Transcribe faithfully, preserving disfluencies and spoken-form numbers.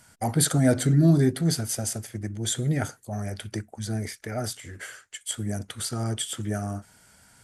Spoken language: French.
En plus, quand il y a tout le monde et tout, ça, ça, ça te fait des beaux souvenirs. Quand il y a tous tes cousins, et cetera, si tu, tu te souviens de tout ça, tu te souviens.